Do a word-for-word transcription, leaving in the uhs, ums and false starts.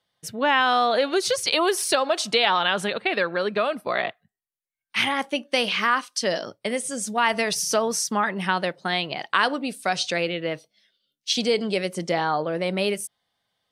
well. It was just, it was so much Dale. And I was like, okay, they're really going for it. And I think they have to. And this is why they're so smart in how they're playing it. I would be frustrated if she didn't give it to Dale or they made it